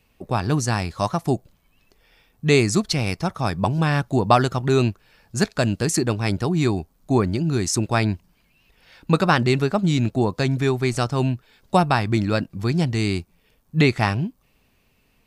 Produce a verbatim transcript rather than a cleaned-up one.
quả lâu dài khó khắc phục. Để giúp trẻ thoát khỏi bóng ma của bạo lực học đường, rất cần tới sự đồng hành thấu hiểu của những người xung quanh. Mời các bạn đến với góc nhìn của kênh vê o vê Giao thông qua bài bình luận với nhan đề Đề kháng.